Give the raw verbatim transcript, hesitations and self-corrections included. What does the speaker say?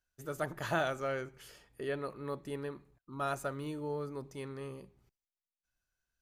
está estancada, ¿sabes? Ella no, no tiene más amigos, no tiene